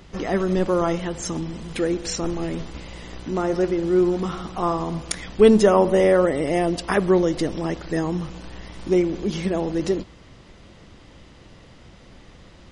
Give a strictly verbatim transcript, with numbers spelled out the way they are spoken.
I remember I had some drapes on my my living room um, window there, and I really didn't like them. They, you know, they didn't.